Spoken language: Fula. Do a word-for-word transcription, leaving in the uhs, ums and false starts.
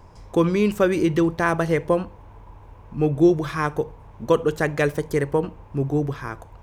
ko min fawi e dow tabate pom mo goobu haako goɗɗo caggal feccere pom mo goobu haako